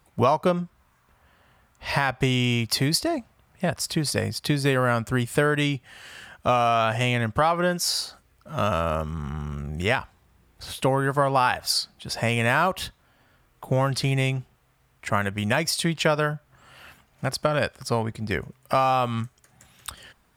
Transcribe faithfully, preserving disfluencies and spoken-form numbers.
Welcome. Happy Tuesday. Yeah, it's Tuesday. It's Tuesday around three thirty. Uh, hanging in Providence. Um, yeah. Story of our lives. Just hanging out, quarantining, trying to be nice to each other. That's about it. That's all we can do. Um,